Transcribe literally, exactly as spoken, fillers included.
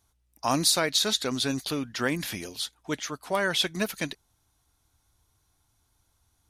On-site systems include drain fields, which require significant